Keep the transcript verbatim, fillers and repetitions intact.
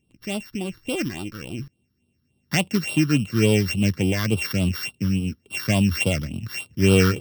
just my scaremongering. Active shooter drills make a lot of sense in some settings, where